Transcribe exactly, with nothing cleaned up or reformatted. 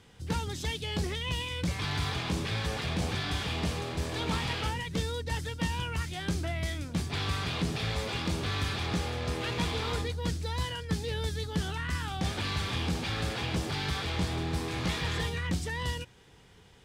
call a shaking hand. The one that brought a two decibel rockin' band. And the music was good and the music was loud. And the singer turned